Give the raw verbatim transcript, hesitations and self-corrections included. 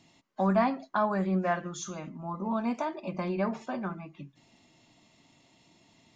Orain hau egin behar duzue, modu honetan eta iraupen honekin.